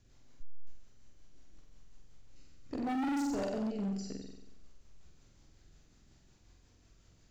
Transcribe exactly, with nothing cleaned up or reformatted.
первомайская, одиннадцать.